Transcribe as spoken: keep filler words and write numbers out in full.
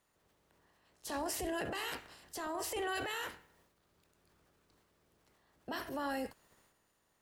Cháu xin lỗi bác, cháu xin lỗi bác. Bác voi